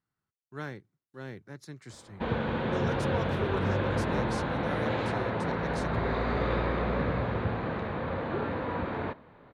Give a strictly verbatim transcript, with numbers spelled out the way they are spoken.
Right, right. That's interesting. Well, let's walk through what happens next when they're able to, to execute.